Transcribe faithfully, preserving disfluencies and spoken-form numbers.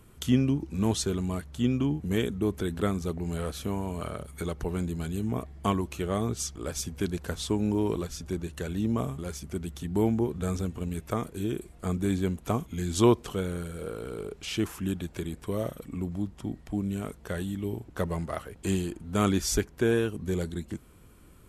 Kindu, non seulement Kindu, mais d'autres grandes agglomérations de la province du Maniema, en l'occurrence la cité de Kasongo, la cité de Kalima, la cité de Kibombo dans un premier temps, et en deuxième temps les autres euh, chefs-lieux de territoire, Lubutu, Punia, Kailo, Kabambare. Et dans les secteurs de l'agriculture,